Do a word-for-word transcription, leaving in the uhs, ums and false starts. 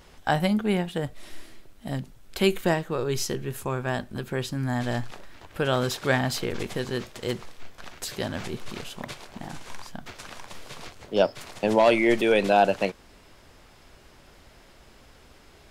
I think we have to uh, take back what we said before about the person that uh, put all this grass here, because it, it it's gonna be useful now. So. Yep. And while you're doing that, I think